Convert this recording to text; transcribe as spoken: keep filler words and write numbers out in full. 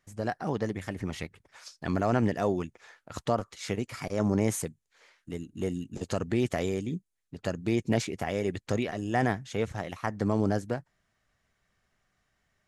بس ده لا، وده اللي بيخلي فيه مشاكل. اما لو انا من الاول اخترت شريك حياه مناسب لل... لل... لتربيه عيالي، لتربيه نشأة عيالي بالطريقه اللي انا شايفها الى حد ما مناسبه.